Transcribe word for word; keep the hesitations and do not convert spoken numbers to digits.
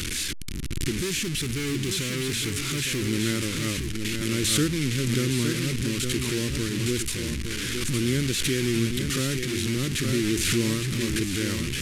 The bishops are very desirous of hushing the matter up, and I certainly have done my utmost to cooperate with them, on the understanding that the tract is not to be withdrawn or condemned.